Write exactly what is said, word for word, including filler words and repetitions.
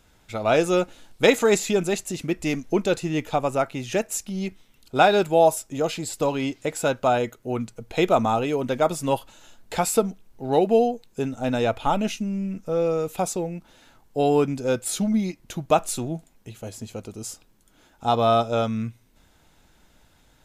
Wave Race vierundsechzig mit dem Untertitel Kawasaki Jetski, Lilith Wars, Yoshi's Story, Excite Bike und Paper Mario. Und da gab es noch Custom Robo in einer japanischen äh, Fassung und äh, Tsumi Tubatsu. Ich weiß nicht, was das ist. Aber ähm,